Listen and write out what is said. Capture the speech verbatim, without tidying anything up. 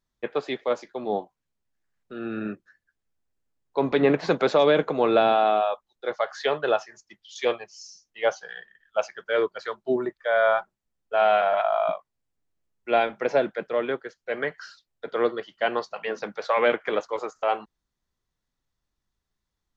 Nieto sí fue así como... Mmm, con Peña Nieto se empezó a ver como la putrefacción de las instituciones, dígase, la Secretaría de Educación Pública, la, la empresa del petróleo, que es Pemex, Petróleos Mexicanos, también se empezó a ver que las cosas estaban